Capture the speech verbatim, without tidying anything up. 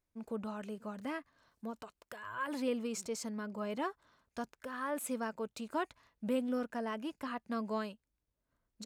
को डरले गर्दा म तत्काल रेलवे स्टेसनमा गएर तत्काल सेवाको टिकट बेङ्गलोरका लागि काट्न गएँ।